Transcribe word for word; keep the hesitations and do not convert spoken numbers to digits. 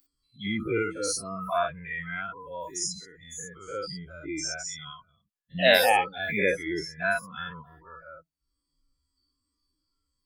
you could have just done five million round balls instead of you do that, you know. And yeah, I think that's weird, and that's what I don't work out.